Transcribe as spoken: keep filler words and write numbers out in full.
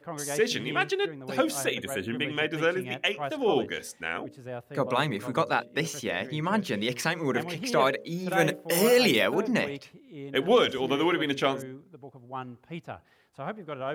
decision. Imagine a host city decision being made as early as the eighth of August now. God blame me, if we got that this year, you imagine the excitement would have kick-started even earlier, wouldn't it? It would, although there would have been a chance. The book of First Peter. So I hope you've got it open.